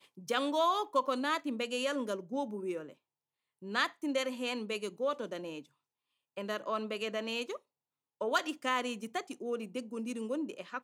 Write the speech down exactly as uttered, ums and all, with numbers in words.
jangowo koko naati mbegeyal ngal goobu wiyole naatti nder heen mbege gooto daneejo e nder on mbege daneejo o waɗi kaariji tati ooli deggodiri ngondi e hakkunde